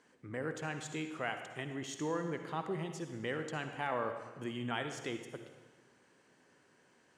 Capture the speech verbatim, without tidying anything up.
maritime statecraft and restoring the comprehensive maritime power of the United States.